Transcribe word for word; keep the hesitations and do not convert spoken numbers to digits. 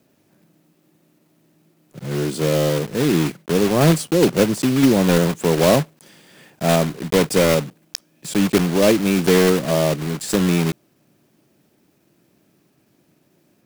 There's, uh, hey, Brother Lines. Whoa, haven't seen you on there for a while. Um, but, uh, so you can write me there, um, send me any